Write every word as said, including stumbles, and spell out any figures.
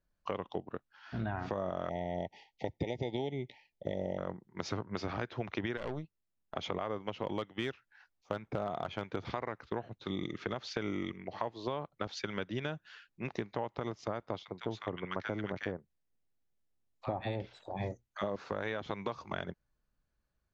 القاهرة الكبرى. ف... نعم. فالثلاثة دول آه، مسا- مساحتهم كبيرة قوي، عشان العدد ما شاء الله كبير. فأنت عشان تتحرك تروح تل- في نفس المحافظة نفس المدينة، ممكن تقعد ثلاث ساعات عشان توصل من مكان لمكان. صحيح صحيح. آه، فهي عشان ضخمة يعني.